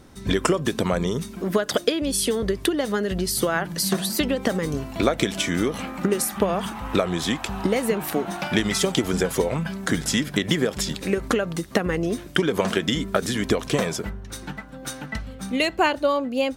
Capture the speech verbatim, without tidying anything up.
Le Club de Tamani, votre émission de tous les vendredis soirs sur Studio Tamani. La culture, le sport, la musique, les infos. L'émission qui vous informe, cultive et divertit. Le Club de Tamani, tous les vendredis à dix-huit heures quinze. Le pardon bien